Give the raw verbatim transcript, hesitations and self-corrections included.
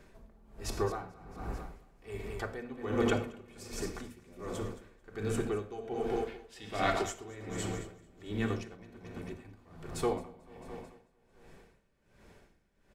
esplorando e capendo quello già tutto più si semplifica. Allora, su, capendo su quello dopo si va costruendo su linea logicamente condividendo con la persona.